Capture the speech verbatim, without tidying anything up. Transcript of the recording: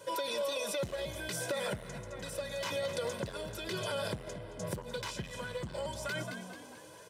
So you think it's a rising star? This like a hill down, down to your heart. From the tree by the most I